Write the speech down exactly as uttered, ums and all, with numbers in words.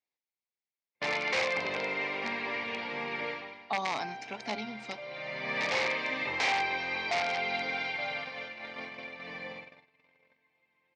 اه انا اتفرجت عليه من فترة.